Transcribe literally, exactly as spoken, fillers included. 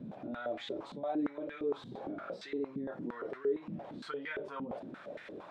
Uh, sliding windows, uh, seating here for three. So you got uh,